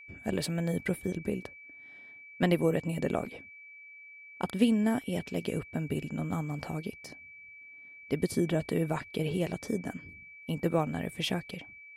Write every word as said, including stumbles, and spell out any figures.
eller som en ny profilbild. Men det vore ett nederlag. Att vinna är att lägga upp en bild någon annan tagit. Det betyder att du är vacker hela tiden, inte bara när du försöker.